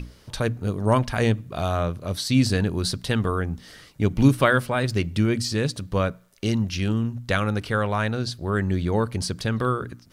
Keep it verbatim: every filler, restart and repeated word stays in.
type, wrong type of, of season. It was September, and you know, blue fireflies, they do exist, but in June down in the Carolinas, we're in New York in September.